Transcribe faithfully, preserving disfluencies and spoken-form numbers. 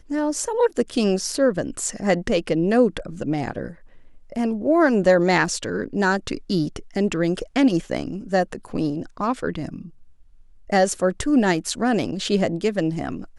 Now some of the king's servants had taken note of the matter, and warned their master not to eat and drink anything that the queen offered him. As for two nights running she had given him